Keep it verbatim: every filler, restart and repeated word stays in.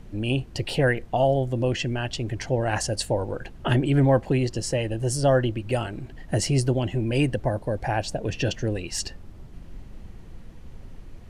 me to carry all of the motion matching controller assets forward. I'm even more pleased to say that this has already begun, as he's the one who made the parkour patch that was just released.